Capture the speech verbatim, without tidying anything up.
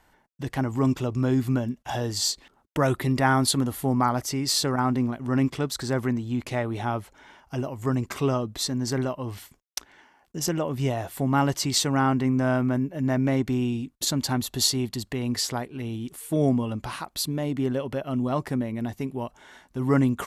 the kind of run club movement has broken down some of the formalities surrounding like running clubs, because over in the U K we have a lot of running clubs, and there's a lot of there's a lot of yeah formalities surrounding them, and, and they're maybe sometimes perceived as being slightly formal and perhaps maybe a little bit unwelcoming. And I think what the running